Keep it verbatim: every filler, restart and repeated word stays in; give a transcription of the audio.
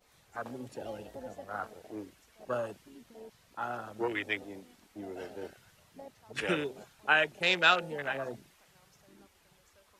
I moved to L A to become a rapper. Mm. But um, what were you thinking you were gonna do? I came out here and I got